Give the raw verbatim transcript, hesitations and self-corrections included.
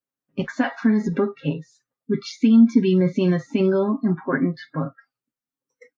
except for his bookcase, which seemed to be missing a single important book.